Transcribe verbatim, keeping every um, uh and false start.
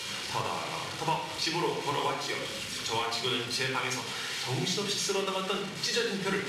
터벅터벅 집으로 걸어왔지요. 저와 친구는 제 방에서 정신없이 쓸어담았던 찢어진 표를